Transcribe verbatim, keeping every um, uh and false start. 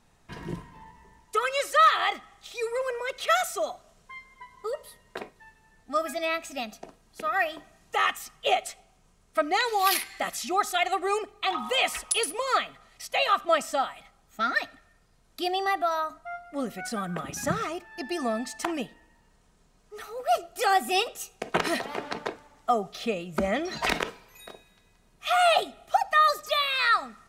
Donjazad, you ruined my castle! Oops. What was an accident? Sorry. That's it! From now on, that's your side of the room, and this is mine! Stay off my side! Fine. Give me my ball. Well, if it's on my side, it belongs to me. No, it doesn't! Okay, then. Hey! Put those down!